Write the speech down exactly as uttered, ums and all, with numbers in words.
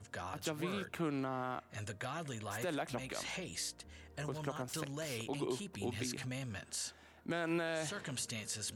att jag vill kunna ställa klockan och klockan sex och gå upp och be. Men eh,